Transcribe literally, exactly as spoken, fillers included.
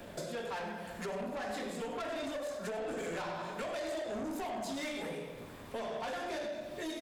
就谈融贯见识，融贯就是说融合啊，融合就是说无缝接轨哦，好像跟一